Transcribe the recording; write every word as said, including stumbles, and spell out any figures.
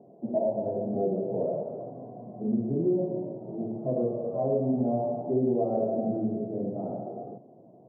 In this video, we'll cover how we now stabilize and breathe at the same time.